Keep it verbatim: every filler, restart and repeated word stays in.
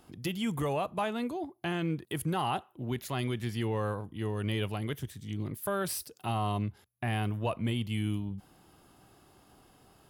Did you grow up bilingual? And if not, which language is your your native language? Which did you learn first? Um, and what made you